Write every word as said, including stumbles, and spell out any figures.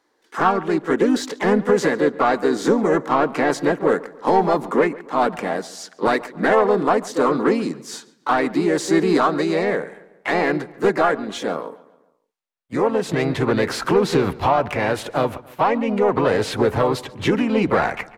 Proudly produced and presented by the Zoomer Podcast Network, home of great podcasts like Marilyn Lightstone Reads, Idea City on the Air, and The Garden Show. You're listening to an exclusive podcast of Finding Your Bliss with host Judy Liebrack.